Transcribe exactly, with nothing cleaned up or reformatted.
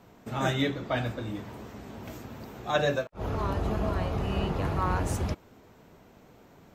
हाँ ये पाइनएप्पल ही है। आ जाता। आज हम आए थे यहाँ